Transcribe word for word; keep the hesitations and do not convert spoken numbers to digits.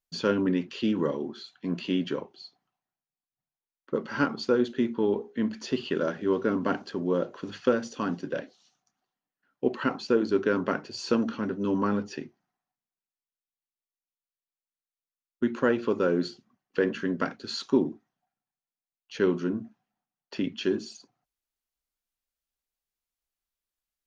so many key roles in key jobs. But perhaps those people in particular who are going back to work for the first time today, or perhaps those who are going back to some kind of normality. We pray for those venturing back to school, children, teachers,